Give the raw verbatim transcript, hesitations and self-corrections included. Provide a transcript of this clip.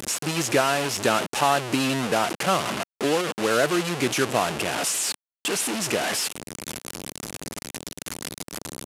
these guys dot podbean dot com or wherever you get your podcasts. Just these guys.